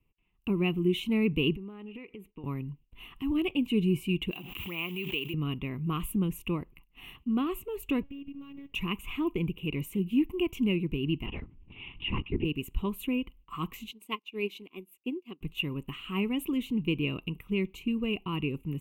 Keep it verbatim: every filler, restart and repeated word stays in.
A revolutionary baby monitor is born. I want to introduce you to a brand new baby monitor, Masimo Stork. Masimo Stork Baby Monitor tracks health indicators so you can get to know your baby better. Track your baby's pulse rate, oxygen saturation, and skin temperature with the high-resolution video and clear two-way audio from the